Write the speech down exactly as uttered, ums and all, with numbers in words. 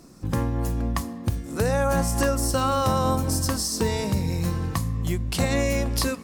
There are still songs to sing. You came to